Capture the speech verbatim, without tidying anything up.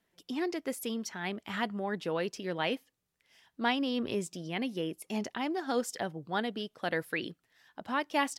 and at the same time add more joy to your life? My name is Deanna Yates, and I'm the host of Wanna Be Clutter Free, a podcast